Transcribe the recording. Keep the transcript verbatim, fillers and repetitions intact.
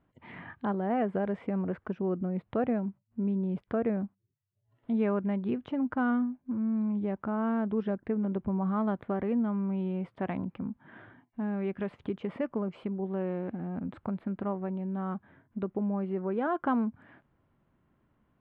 Але зараз я вам розкажу одну історію, міні-історію. Є одна дівчинка, яка дуже активно допомагала тваринам і стареньким. Якраз в ті часи, коли всі були сконцентровані на допомозі воякам,